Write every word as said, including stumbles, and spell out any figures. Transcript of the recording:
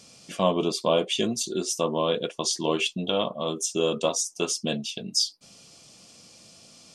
Die Farbe des Weibchens ist dabei etwas leuchtender als das des Männchens.